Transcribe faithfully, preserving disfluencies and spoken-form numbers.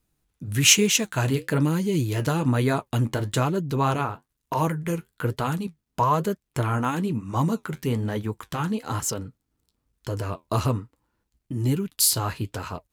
विशेषकार्यक्रमाय यदा मया अन्तर्जालद्वारा आर्डर् कृतानि पादत्राणानि मम कृते न युक्तानि आसन् तदा अहं निरुत्साहितः।